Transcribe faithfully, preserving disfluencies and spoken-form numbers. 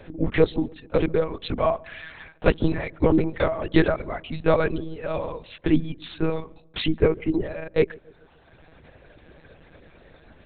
účastníci tady byl třeba tatínek, maminka, děda, nějaký vzdálený strýc, přítelkyně, ex.